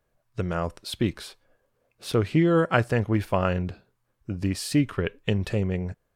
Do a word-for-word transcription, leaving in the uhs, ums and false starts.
The mouth speaks. So here I think we find the secret in taming